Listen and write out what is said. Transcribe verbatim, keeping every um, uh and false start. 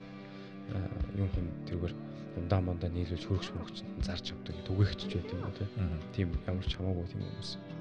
юм хүн тэгвэр ундаа мандаа нийлүүлж хөрөгч мөрөгч зарж авдаг түгээгч ч байт юм уу тийм ямар ч хамаагүй тийм хүмүүс